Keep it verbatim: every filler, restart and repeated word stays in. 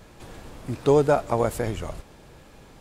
em toda a U F R J.